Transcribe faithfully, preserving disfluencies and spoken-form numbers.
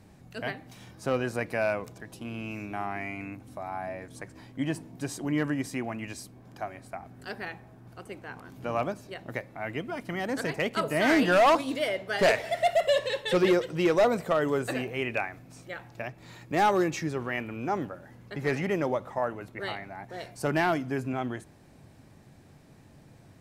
Okay. okay. So there's like a thirteen, nine, five, six. You just, just whenever you see one, you just tell me to stop. Okay. I'll take that one. The eleventh? Yeah. Okay. Uh, give it back to me. I didn't okay. say take it. Oh, Dang, sorry. girl. Well, you did, but. Okay. So the the eleventh card was okay. the eight of diamonds. Yeah. Okay. Now we're going to choose a random number because okay. you didn't know what card was behind right. that. Right. So now there's numbers